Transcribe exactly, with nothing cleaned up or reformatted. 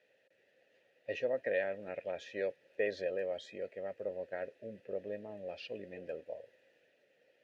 Això va crear una relació pes-elevació que va provocar un problema en l'assoliment del vol.